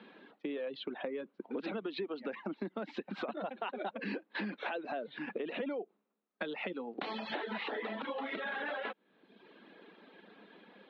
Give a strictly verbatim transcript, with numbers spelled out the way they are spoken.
يعيشوا الحياه وحنا باش جاي باش داير بحال بحال الحلو الحلو الحلو يا